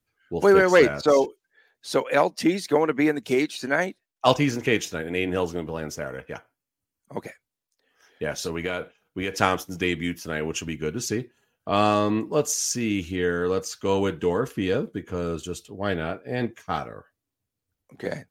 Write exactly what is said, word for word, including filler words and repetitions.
will wait, fix wait, wait. That. So, so L T's going to be in the cage tonight? L T's in the cage tonight, and Aiden Hill's going to be playing Saturday. Yeah. Okay. Yeah. So we got we got Thompson's debut tonight, which will be good to see. Um, let's see here. Let's go with Dorothea because just why not? And Cotter. Okay.